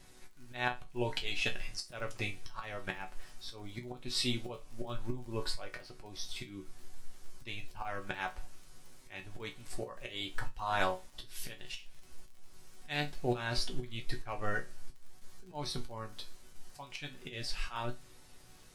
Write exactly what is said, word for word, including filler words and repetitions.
map location instead of the entire map. So you want to see what one room looks like as opposed to the entire map, and waiting for a compile to finish. And last, we need to cover the most important function is how